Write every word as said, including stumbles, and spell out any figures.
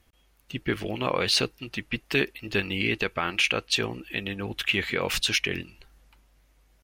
Die Bewohner äußerten die Bitte, in der Nähe der Bahnstation eine Notkirche aufzustellen.